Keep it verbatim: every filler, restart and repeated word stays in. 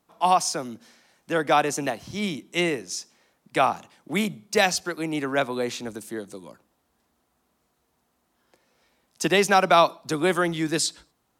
awesome their God is and that he is God. We desperately need a revelation of the fear of the Lord. Today's not about delivering you this